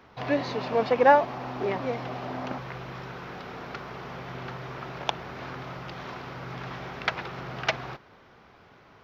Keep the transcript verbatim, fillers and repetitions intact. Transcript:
This, you want to check it out? Yeah. Yeah.